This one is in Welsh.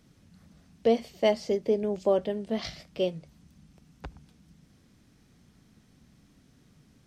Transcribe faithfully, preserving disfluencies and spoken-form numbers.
Byth ers iddyn nhw fod yn fechgyn.